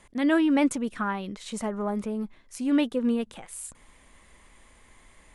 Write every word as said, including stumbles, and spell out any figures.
And I know you meant to be kind, she said, relenting, so you may give me a kiss.